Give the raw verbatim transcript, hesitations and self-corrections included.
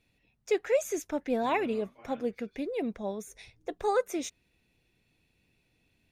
To increase the popularity of public opinion polls, the politician